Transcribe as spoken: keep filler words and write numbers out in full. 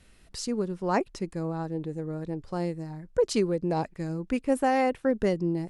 She would have liked to go out into the road and play there, but she would not go because I had forbidden it.